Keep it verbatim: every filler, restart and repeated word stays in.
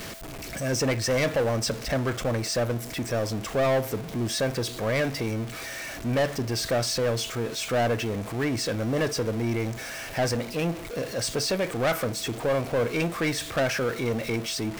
As an example, on September twenty-seventh, two thousand twelve, the Lucentis brand team met to discuss sales strategy in Greece, and the minutes of the meeting has an inc a specific reference to quote-unquote increased pressure in H C